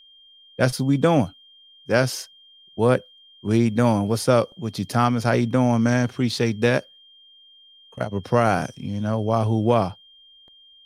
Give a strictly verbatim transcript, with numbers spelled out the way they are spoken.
That's what we doing. That's what we doing. What's up with you, Thomas? How you doing, man? Appreciate that. Crap of pride, you know, wahoo wah.